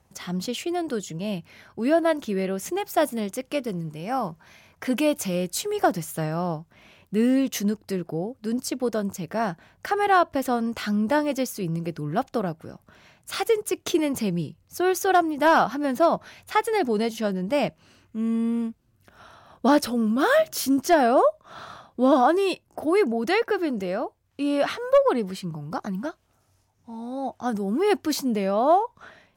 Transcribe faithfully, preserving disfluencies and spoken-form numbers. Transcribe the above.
잠시 쉬는 도중에 우연한 기회로 스냅 사진을 찍게 됐는데요. 그게 제 취미가 됐어요. 늘 주눅 들고 눈치 보던 제가 카메라 앞에선 당당해질 수 있는 게 놀랍더라고요. 사진 찍히는 재미 쏠쏠합니다 하면서 사진을 보내주셨는데 음, 와 정말? 진짜요? 와 아니 거의 모델급인데요? 이 한복을 입으신 건가? 아닌가? 어, 아 너무 예쁘신데요?